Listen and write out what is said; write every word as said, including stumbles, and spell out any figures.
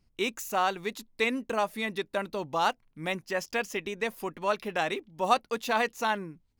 ਇੱਕ ਸਾਲ ਵਿੱਚ ਤਿੰਨ ਟਰਾਫੀਆਂ ਜਿੱਤਣ ਤੋਂ ਬਾਅਦ ਮੈਨਚੈਸਟਰ ਸਿਟੀ ਦੇ ਫੁੱਟਬਾਲ ਖਿਡਾਰੀ ਬਹੁਤ ਉਤਸ਼ਾਹਿਤ ਸਨ।